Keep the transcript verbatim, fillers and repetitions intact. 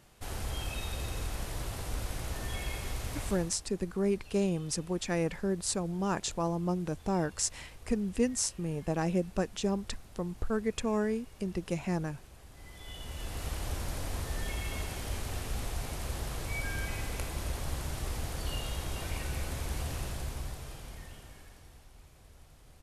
Reference to the great games of which I had heard so much while among the Tharks convinced me that I had but jumped from purgatory into Gehenna.